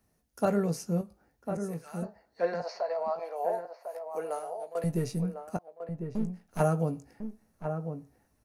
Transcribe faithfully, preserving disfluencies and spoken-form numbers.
카를로스, 카를로스가 열여섯 살의 왕위로 올라 어머니 대신, 어머니 대신 아라곤, 아라곤